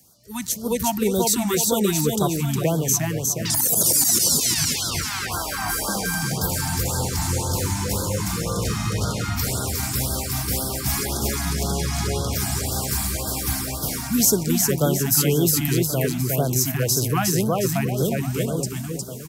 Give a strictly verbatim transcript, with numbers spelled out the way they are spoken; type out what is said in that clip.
which would which probably make so much money with top fifty banners. Recently, the series created by Fantasy versus. Rising, by the way,